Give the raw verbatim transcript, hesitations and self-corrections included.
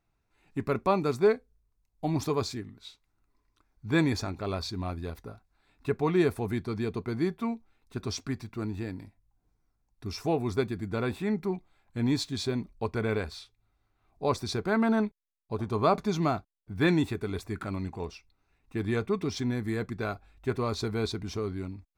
Υπερπάντας δε ο Μουστοβασίλης. Δεν ήσαν καλά σημάδια αυτά, και πολύ εφοβήτω δια το παιδί του και το σπίτι του εν γέννη. Τους φόβους δε και την ταραχήν του ενίσχυσεν ο Τερερές. Ώστις επέμενεν ότι το βάπτισμα δεν είχε τελεστεί κανονικός, και δια τούτο συνέβη έπειτα και το ασεβές επεισόδιον.